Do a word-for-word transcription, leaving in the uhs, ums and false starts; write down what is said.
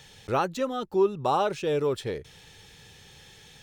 રાજ્યમાં કુલ બાર શહેરો છે.